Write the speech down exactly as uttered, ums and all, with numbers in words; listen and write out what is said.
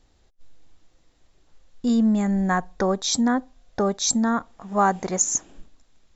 именно точно точно в адрес